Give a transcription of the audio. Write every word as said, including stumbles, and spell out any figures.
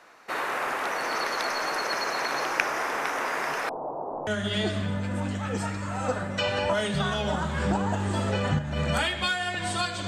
Praise the Lord.